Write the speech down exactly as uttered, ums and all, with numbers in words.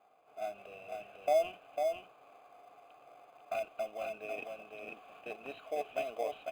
and uh, form, form, and, and when the when the, the this whole thing goes